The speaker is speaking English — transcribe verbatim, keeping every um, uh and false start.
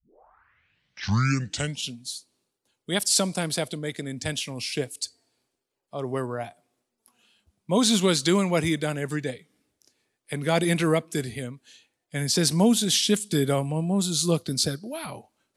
True intentions. We have to sometimes have to make an intentional shift out of where we're at. Moses was doing what he had done every day, and God interrupted him. And it says Moses shifted. Um, Moses looked and said, wow,